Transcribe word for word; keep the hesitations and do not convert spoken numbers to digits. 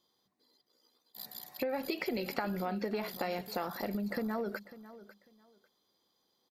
Rwy wedi cynnig danfon dyddiadau eto er mwyn cynnal y grŵp.